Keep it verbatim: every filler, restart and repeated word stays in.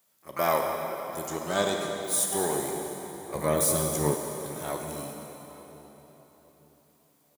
about the dramatic story of our son Jordan and how he